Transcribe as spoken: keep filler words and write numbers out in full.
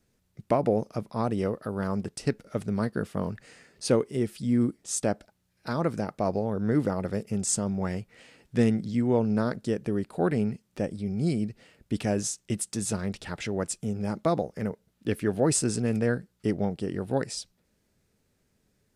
bubble of audio around the tip of the microphone. So if you step out of that bubble or move out of it in some way, then you will not get the recording that you need because it's designed to capture what's in that bubble. And if your voice isn't in there, it won't get your voice.